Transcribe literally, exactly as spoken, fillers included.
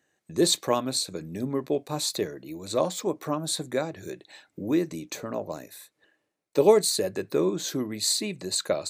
This promise of innumerable posterity was also a promise of godhood with eternal life. The Lord said that those who received this gospel